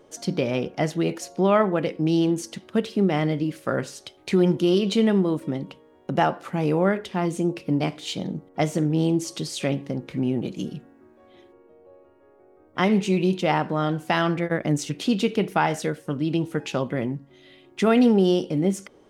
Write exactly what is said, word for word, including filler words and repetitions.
today as we explore what it means to put humanity first, to engage in a movement about prioritizing connection as a means to strengthen community. I'm Judy Jablon, founder and strategic advisor for Leading for Children. Joining me in this